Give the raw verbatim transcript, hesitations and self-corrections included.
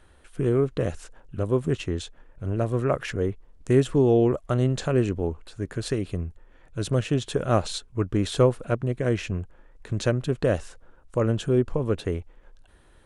fear of death, love of riches, and love of luxury, these were all unintelligible to the Kosekin, as much as to us would be self-abnegation, contempt of death, voluntary poverty,